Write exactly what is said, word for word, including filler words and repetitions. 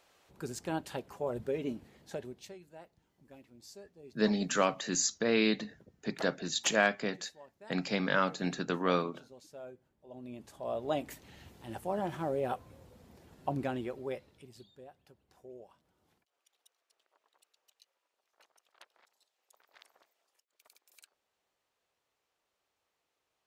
because it's going to take quite a beating. So to achieve that, I'm going to insert these... Then he dropped his spade, picked up his jacket, and came out into the road. ...also along the entire length. And if I don't hurry up, I'm going to get wet. It is about to pour.